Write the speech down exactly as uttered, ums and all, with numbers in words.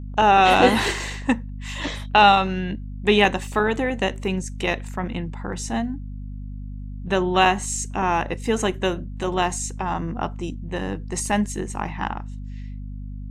Uh, um, but yeah, the further that things get from in person, the less uh, it feels like the the less um, of the, the the senses I have.